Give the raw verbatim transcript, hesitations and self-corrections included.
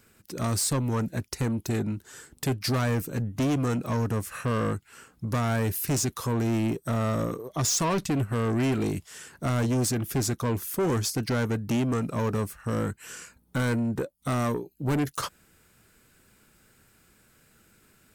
uh, someone attempting to drive a demon out of her by physically uh, assaulting her, really, uh, using physical force to drive a demon out of her. And uh, when it comes